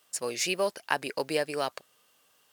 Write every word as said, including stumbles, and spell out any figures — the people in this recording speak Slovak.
svoj život, aby objavila